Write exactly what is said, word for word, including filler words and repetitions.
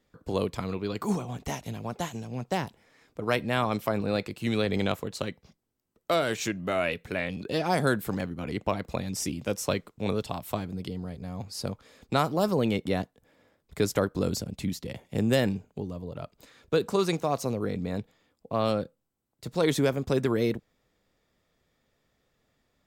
blow time, it'll be like, ooh, I want that, and I want that, and I want that. But right now, I'm finally, like, accumulating enough where it's like, I should buy plan... I heard from everybody, buy plan C. That's, like, one of the top five in the game right now. So, not leveling it yet, because Dark Blow's on Tuesday. And then we'll level it up. But closing thoughts on the raid, man. Uh, to players who haven't played the raid,